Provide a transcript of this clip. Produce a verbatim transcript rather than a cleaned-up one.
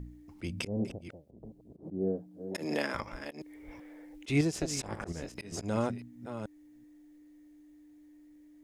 begin here and now. And Jesus' sacrament is not uh,